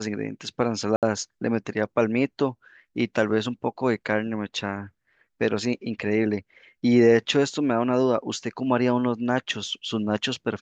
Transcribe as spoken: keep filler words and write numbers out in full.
ingredientes para ensaladas. Le metería palmito y tal vez un poco de carne mechada. Pero sí, increíble. Y de hecho esto me da una duda. ¿Usted cómo haría unos nachos, sus nachos perfectos?